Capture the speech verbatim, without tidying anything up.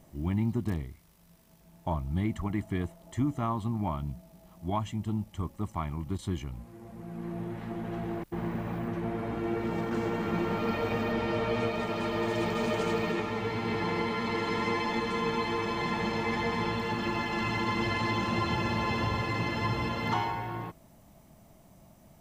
winning the day. On May twenty-fifth, two thousand one, Washington took the final decision.